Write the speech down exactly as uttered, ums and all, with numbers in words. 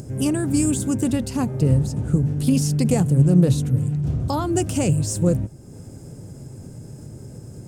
interviews with the detectives who piece together the mystery. On the Case with